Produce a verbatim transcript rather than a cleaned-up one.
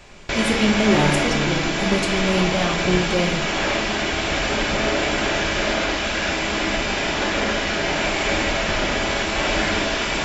Has it been moved physically and that you remain down all day?